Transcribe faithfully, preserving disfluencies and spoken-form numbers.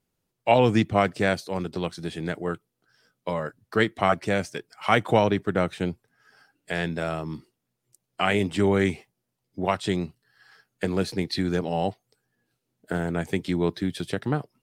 all of the podcasts on the Deluxe Edition Network are great podcasts at high quality production. And um, I enjoy watching and listening to them all. And I think you will too. So check them out.